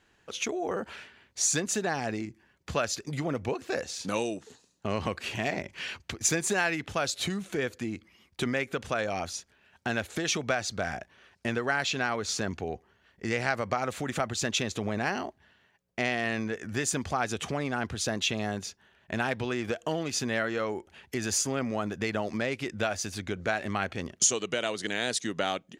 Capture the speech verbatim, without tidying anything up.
Sure. Cincinnati plus – you want to book this? No. Okay. Cincinnati plus two fifty to make the playoffs, an official best bet. And the rationale is simple. They have about a forty-five percent chance to win out, and this implies a twenty-nine percent chance. And I believe the only scenario is a slim one that they don't make it. Thus, it's a good bet, in my opinion. So the bet I was going to ask you about,